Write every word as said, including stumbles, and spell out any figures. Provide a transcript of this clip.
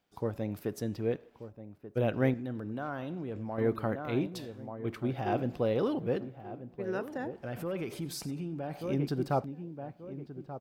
core thing fits into it. Core thing fits but at rank number nine, we have Mario Kart eight, which we have and play a little bit. We love that. And I feel like it keeps sneaking back into the top. Sneaking back into the top.